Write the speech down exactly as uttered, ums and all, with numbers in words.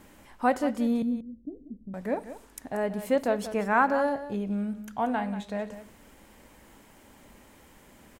Heute die Folge, äh, die vierte habe ich gerade eben online gestellt.